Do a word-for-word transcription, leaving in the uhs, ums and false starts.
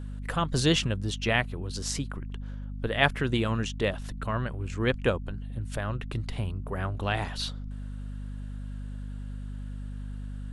The composition of this jacket was a secret, but after the owner's death, the garment was ripped open and found to contain ground glass.